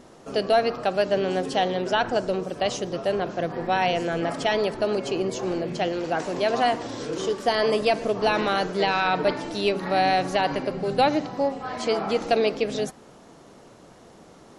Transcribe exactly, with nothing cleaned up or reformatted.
Довідка видана навчальним закладом про те, що дитина перебуває на навчанні в тому чи іншому навчальному закладі. Я вважаю, що це не є проблема для батьків взяти таку довідку чи з дітками, які вже